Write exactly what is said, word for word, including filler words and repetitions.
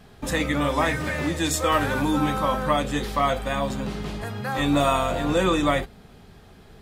Taking their life back. We just started a movement called Project five thousand, and uh, and literally like